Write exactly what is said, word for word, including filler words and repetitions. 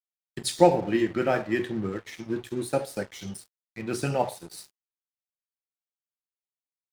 it's probably a good idea to merge the two subsections in the synopsis.